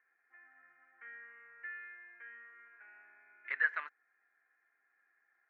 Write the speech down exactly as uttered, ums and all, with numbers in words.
එදා සම